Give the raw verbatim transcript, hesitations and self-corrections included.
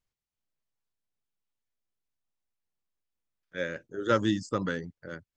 É, eu já vi isso também. É.